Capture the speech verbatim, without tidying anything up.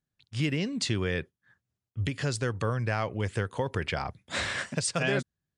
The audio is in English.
get into it because they're burned out with their corporate job. So there's